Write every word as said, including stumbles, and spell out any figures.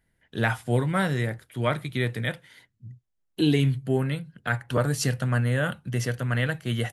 la forma de actuar que quiere tener, le imponen actuar de cierta manera, de cierta manera que ella